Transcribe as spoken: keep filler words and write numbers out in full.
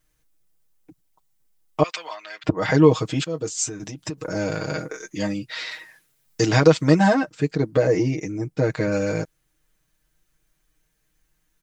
اه طبعا هي بتبقى حلوه وخفيفه، بس دي بتبقى يعني الهدف منها فكره بقى ايه ان انت ك